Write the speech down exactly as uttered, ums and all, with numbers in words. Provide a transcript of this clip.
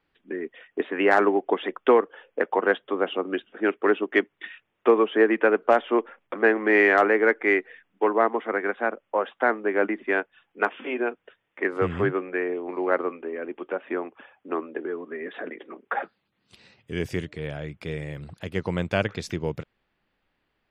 de ese diálogo co sector e co resto das administracións. Por eso que todo se edita de paso, tamén me alegra que volvamos a regresar ao stand de Galicia na feira, que uh-huh. foi donde un lugar donde a Diputación non debeu de salir nunca. É dicir que hai que hai que comentar que estivo